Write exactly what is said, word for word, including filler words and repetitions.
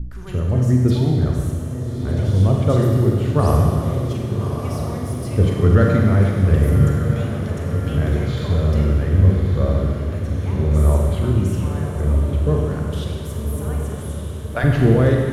So I want to read this email. I will not tell you who it's from, because you would recognize the name, and it's uh, the name of uh, a woman officer who's been on this program. Thanks, Roy.